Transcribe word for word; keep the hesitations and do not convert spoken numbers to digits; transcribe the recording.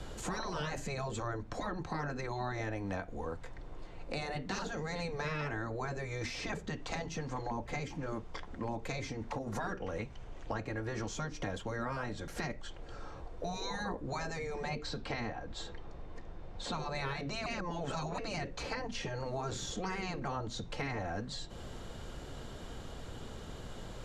Frontal eye fields are an important part of the orienting network, and it doesn't really matter whether you shift attention from location to location covertly, like in a visual search test where your eyes are fixed, or whether you make saccades. So the idea of most attention was slaved on saccades,